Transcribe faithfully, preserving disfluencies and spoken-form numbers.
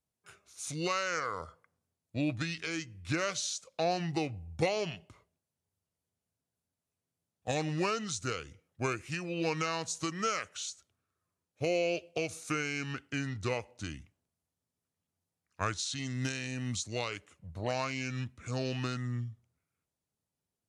Flair will be a guest on the bump on Wednesday, where he will announce the next Hall of Fame inductee. I've seen names like Brian Pillman,